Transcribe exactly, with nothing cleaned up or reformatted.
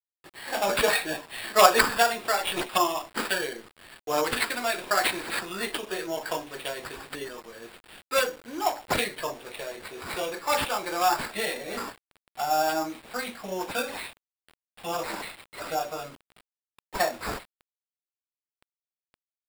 Okay, right, this is adding fractions part two, where we're just going to make the fractions just a little bit more complicated to deal with, but not too complicated. So the question I'm going to ask is, um, three quarters plus seven tenths.